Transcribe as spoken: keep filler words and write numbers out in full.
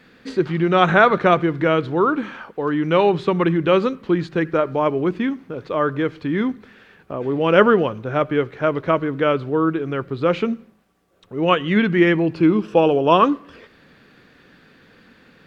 If you do not have a copy of God's Word, or you know of somebody who doesn't, please take that Bible with you. That's our gift to you. Uh, we want everyone to have a copy of God's Word in their possession. We want you to be able to follow along.